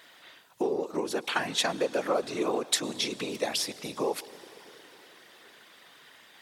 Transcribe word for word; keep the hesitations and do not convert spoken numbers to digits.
او روز پنجشنبه به رادیو تو جی بی در سیدنی گفت